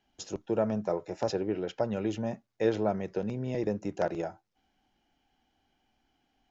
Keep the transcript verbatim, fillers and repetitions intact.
L'estructura mental que fa servir l'espanyolisme és la metonímia identitària.